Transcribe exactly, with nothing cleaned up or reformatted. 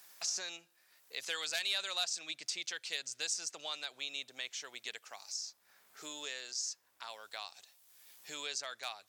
lesson, if there was any other lesson we could teach our kids, this is the one that we need to make sure we get across. Who is our God? Who is our God?